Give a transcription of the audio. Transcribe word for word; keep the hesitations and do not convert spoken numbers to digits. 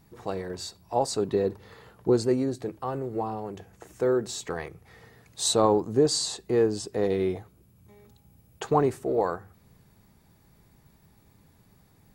players also did was they used an unwound third string. So this is a twenty-four